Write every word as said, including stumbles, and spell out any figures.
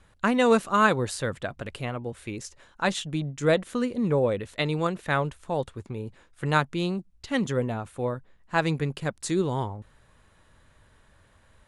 I know if I were served up at a cannibal feast, I should be dreadfully annoyed if anyone found fault with me for not being tender enough or having been kept too long.